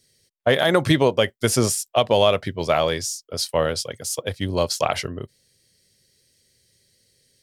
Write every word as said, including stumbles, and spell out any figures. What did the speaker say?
I, I know people like this is up a lot of people's alleys as far as like a, if you love slasher movies.